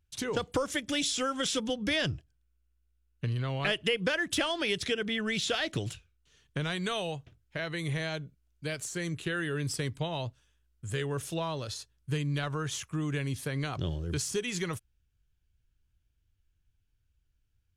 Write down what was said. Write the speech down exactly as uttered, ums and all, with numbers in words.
Two. It's a perfectly serviceable bin. And you know what? Uh, they better tell me it's going to be recycled. And I know, having had that same carrier in Saint Paul, they were flawless. They never screwed anything up. No, the city's going to